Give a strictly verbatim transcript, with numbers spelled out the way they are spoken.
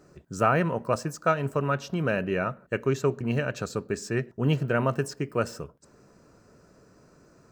Zájem o klasická informační média, jako jsou knihy a časopisy, u nich dramaticky klesl.